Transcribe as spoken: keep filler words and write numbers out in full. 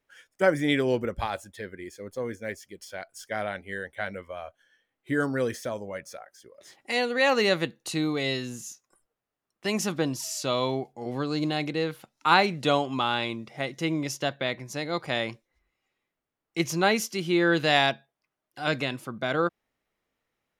sometimes you need a little bit of positivity. So it's always nice to get Scott on here and kind of uh, hear him really sell the White Sox to us. And the reality of it too is things have been so overly negative. I don't mind ha- taking a step back and saying, okay, it's nice to hear that, again, for better,